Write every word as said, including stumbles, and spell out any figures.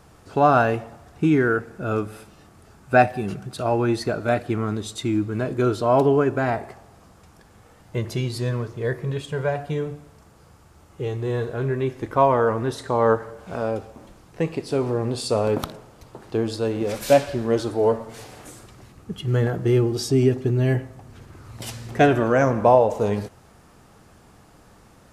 supply here of vacuum. It's always got vacuum on this tube, and that goes all the way back and tees in with the air conditioner vacuum. And then underneath the car, on this car, uh, I think it's over on this side, there's a uh, vacuum reservoir, which you may not be able to see up in there. Kind of a round ball thing.